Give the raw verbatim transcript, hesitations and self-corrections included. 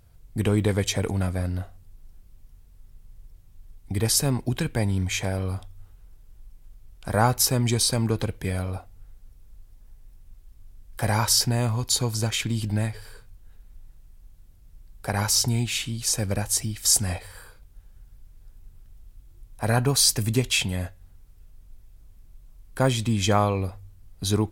Kdo jde večer unaven? Kde jsem utrpením šel? Rád jsem, že jsem dotrpěl. Krásného, co v zašlých dnech, krásnější se vrací v snech. Radost vděčně, každý žal z ruk